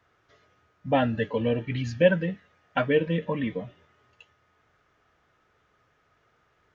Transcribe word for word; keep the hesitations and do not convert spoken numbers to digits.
Van de color gris-verde a verde oliva.